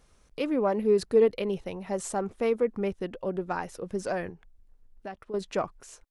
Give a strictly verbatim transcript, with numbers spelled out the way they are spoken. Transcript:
Everyone who is good at anything has some favorite method or device of his own. That was Jocks.